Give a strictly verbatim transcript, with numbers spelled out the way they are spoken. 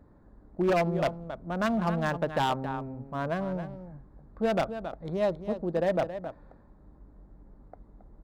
กูยอมแบบมานั่งทำงานประจำมานั่งเพื่อแบบไอ้เหี้ยเพื่อกูจะได้แบบ